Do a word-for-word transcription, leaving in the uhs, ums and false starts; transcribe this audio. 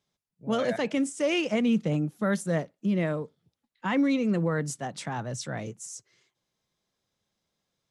Well, if I can say anything first, that, you know, I'm reading the words that Travis writes.